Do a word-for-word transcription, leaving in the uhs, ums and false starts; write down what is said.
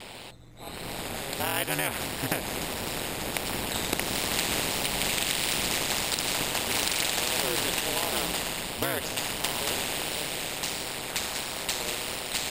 I don't know. Birds.